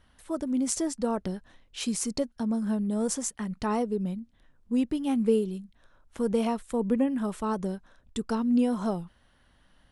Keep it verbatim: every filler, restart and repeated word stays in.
For the minister's daughter, she sitteth among her nurses and tirewomen, weeping and wailing, for they have forbidden her father to come near her.